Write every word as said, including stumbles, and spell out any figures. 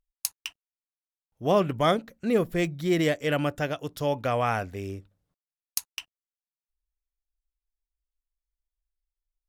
World Bank nĩyo bengi ĩrĩa ĩramataga ũtonga wa thĩ.